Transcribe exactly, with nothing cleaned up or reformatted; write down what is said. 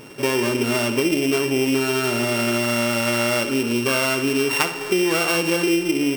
وما بينهما إلا بالحق وأجل